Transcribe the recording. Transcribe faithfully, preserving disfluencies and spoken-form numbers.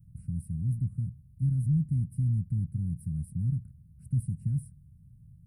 воздуха и размытые тени той троицы восьмерок, что сейчас